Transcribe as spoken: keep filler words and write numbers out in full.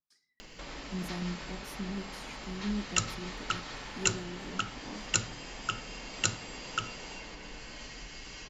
In seinen Boxen-Hits-Spielen erzielte er jede Saison Tore.